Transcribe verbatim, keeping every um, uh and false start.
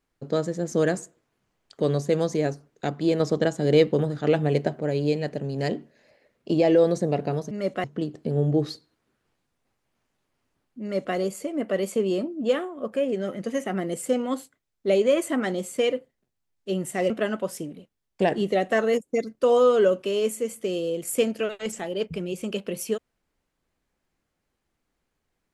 todas esas horas, conocemos y a, a pie nosotras a Greve podemos dejar las maletas por ahí en la terminal y ya luego nos embarcamos en Me, pa- Split, en un bus. me parece, me parece bien. Ya, ok. No, entonces amanecemos. La idea es amanecer en Zagreb lo más temprano posible Claro, y tratar de hacer todo lo que es este, el centro de Zagreb, que me dicen que es precioso.